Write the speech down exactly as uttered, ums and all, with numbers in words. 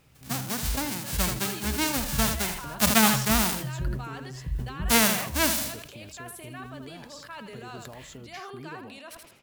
सेनापति धोखा दिलक जे हुनका गिरफ्तार